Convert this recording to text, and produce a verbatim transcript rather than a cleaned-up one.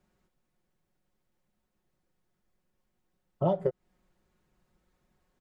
Ah, qué